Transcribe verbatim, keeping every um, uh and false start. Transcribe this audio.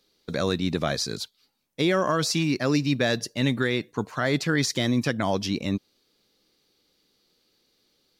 of L E D devices. A R R C L E D beds integrate proprietary scanning technology in